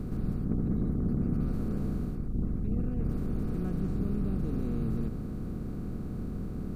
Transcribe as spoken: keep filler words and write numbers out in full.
per la gestualità delle, delle